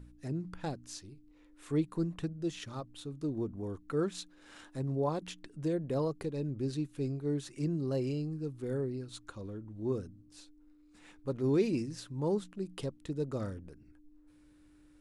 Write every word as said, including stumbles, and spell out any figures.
and Patsy frequented the shops of the woodworkers and watched their delicate and busy fingers inlaying the various colored woods. But Louise mostly kept to the garden.